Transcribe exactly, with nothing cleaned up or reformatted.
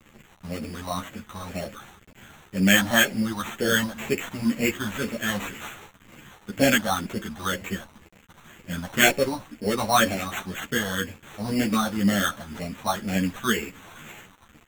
When we lost at Pearl Harbor. In Manhattan, we were staring at sixteen acres of ounces. The Pentagon took a direct hit, and the Capitol or the White House were spared only by the Americans on Flight ninety-three.